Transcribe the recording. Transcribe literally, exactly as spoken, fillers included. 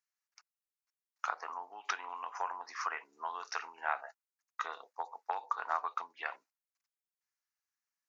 Cada núvol tenia una forma diferent, no determinada, que a poc a poc anava canviant.